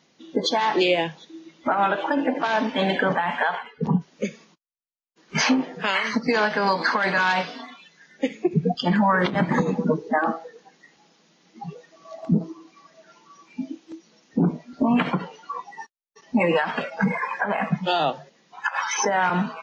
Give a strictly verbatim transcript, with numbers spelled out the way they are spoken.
The chat? Yeah. Well, I want to click the button thing to go back up. Huh? I feel like a little tour guide. And horror episodes now. Here we go. Okay. Oh. So,